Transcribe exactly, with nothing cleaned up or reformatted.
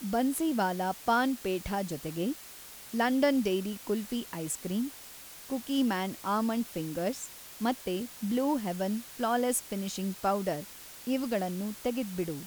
ಬನ್ಸಿವಾಲಾ ಪಾನ್ ಪೇಠಾ ಜೊತೆಗೆ London dairy kulfi ice cream, Cookieman almond fingers ಮತ್ತೆ blue Heaven flawless finishing powder ಇವ್ಗಳನ್ನೂ ತೆಗೆದ್ಬಿಡು.